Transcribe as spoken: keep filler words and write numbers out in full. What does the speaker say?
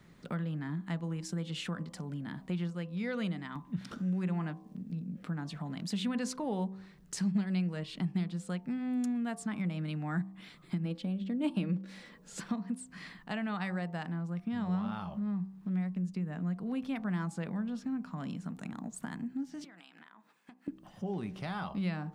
or Lena, I believe. So they just shortened it to Lena. They just like, you're Lena now. We don't want to pronounce your whole name. So she went to school to learn English, and they're just like, mm, that's not your name anymore. And they changed your name. So it's, I don't know. I read that and I was like, yeah, well, wow. well Americans do that. I'm like, well, we can't pronounce it. We're just going to call you something else then. This is your name now. Holy cow. Yeah.